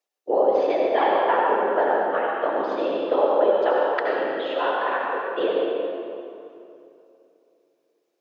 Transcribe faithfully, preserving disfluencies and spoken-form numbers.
我现在大部分买东西都会找可以刷卡的店。